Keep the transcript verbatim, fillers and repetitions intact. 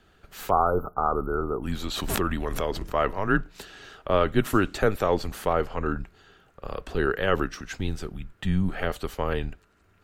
five out of there. That leaves us with thirty-one thousand five hundred. Uh, good for a ten thousand five hundred uh, player average, which means that we do have to find